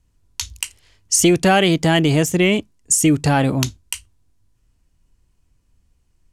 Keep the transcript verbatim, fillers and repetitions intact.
siwtaare hitaande hesre siwtaare on.